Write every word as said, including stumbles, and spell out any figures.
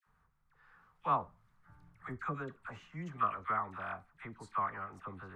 Well, we've covered a huge amount of ground there for people starting out in some positions.